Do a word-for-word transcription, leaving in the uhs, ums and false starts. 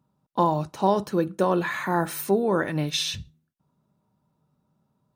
Á tá tú ag dul thar fómhair anois.